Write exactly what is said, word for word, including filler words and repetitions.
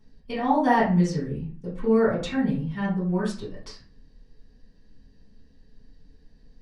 In all that misery, the poor attorney had the worst of it.